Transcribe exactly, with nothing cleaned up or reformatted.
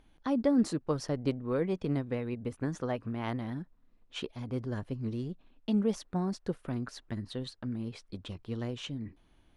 "I don't suppose I did word it in a very business-like manner," she added laughingly, in response to Frank Spencer's amazed ejaculation.